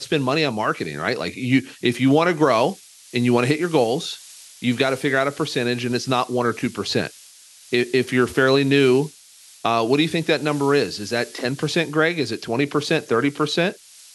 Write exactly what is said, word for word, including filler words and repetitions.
spend money on marketing, right? Like you, if you want to grow and you want to hit your goals, you've got to figure out a percentage, and it's not one or two percent. If, if you're fairly new, uh, what do you think that number is? Is that ten percent, Greg? Is it twenty percent, thirty percent?